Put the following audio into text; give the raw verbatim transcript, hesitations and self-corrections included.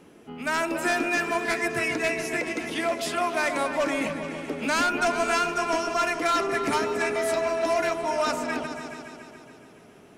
何千年もかけて遺伝子的に記憶障害が起こり、何度も何度も生まれ変わって完全にその能力を忘れた。